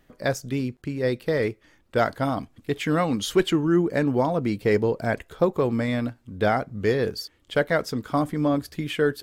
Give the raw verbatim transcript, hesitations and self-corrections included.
S D P A K dot com. Get your own switcheroo and wallaby cable at cocoman dot biz. Check out some coffee mugs, t-shirts,